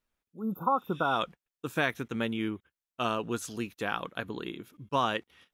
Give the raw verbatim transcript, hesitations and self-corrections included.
we talked about the fact that the menu uh, was leaked out, I believe, but